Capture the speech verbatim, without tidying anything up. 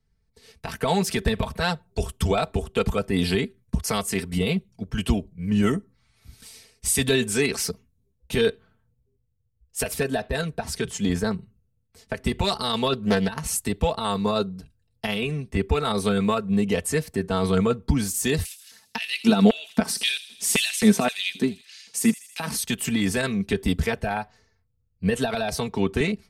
Par contre, ce qui est important pour toi, pour te protéger, pour te sentir bien, ou plutôt mieux, c'est de le dire, ça. Que ça te fait de la peine parce que tu les aimes. Fait que t'es pas en mode menace, t'es pas en mode haine, t'es pas dans un mode négatif, t'es dans un mode positif avec l'amour parce que c'est la sincère vérité. C'est parce que tu les aimes que t'es prête à mettre la relation de côté